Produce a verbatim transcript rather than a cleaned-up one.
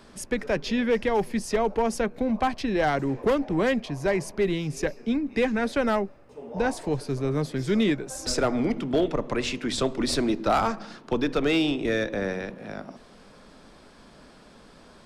A expectativa é que a oficial possa compartilhar o quanto antes a experiência internacional das Forças das Nações Unidas. Será muito bom para a instituição Polícia Militar poder também é, é,